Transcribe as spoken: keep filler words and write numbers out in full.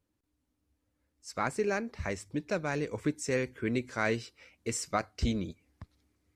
Swasiland heißt mittlerweile offiziell Königreich Eswatini.